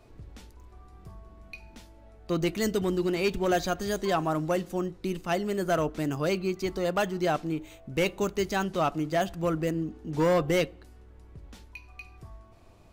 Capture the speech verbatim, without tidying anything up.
তো দেখলেন তো বন্ধুগণ, এইট বলার সাথে সাথে আমার মোবাইল ফোনটির ফাইল ম্যানেজার ওপেন হয়ে গিয়েছে। তো এবার যদি আপনি ব্যাক করতে চান তো আপনি জাস্ট বলবেন গো ব্যাক।